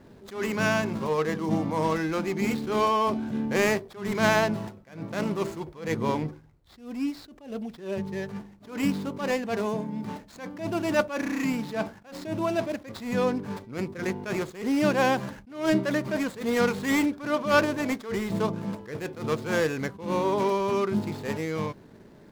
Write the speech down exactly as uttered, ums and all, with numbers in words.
Chorimán, por el humo lo diviso, es Chorimán cantando su pregón. Chorizo para la muchacha, chorizo para el varón, sacado de la parrilla, asado a la perfección. No entra al estadio, señora, no entra al estadio, señor, sin probar de mi chorizo, que de todos el mejor, sí, señor.